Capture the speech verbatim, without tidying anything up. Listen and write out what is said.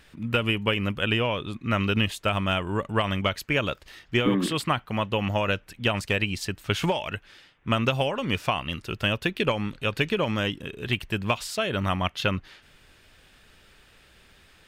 Där vi var inne, eller jag nämnde nyss det här med running back-spelet. Vi har ju också mm. snackat om att de har ett ganska risigt försvar. Men det har de ju fan inte, utan jag tycker de, jag tycker de är riktigt vassa i den här matchen.